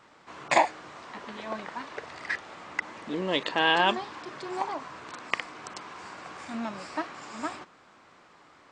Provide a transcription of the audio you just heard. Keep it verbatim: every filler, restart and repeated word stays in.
วิดีโออยู่ปะยิ้มหน่อยครับจริงๆแล้วมันมันมีปะ